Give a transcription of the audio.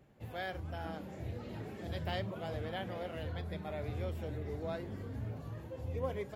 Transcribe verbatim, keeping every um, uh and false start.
Oferta. En esta época de verano es realmente maravilloso el Uruguay. Y bueno, y